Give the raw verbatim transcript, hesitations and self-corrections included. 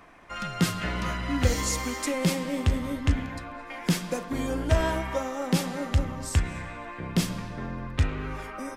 Let's pretend that we're lovers.